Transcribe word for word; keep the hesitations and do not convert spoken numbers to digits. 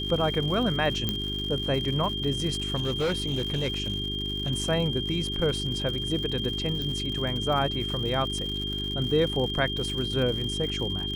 but I can well imagine that they do not desist from reversing the connection and saying that these persons have exhibited a tendency to anxiety from the outset and therefore practice reserve in sexual matters.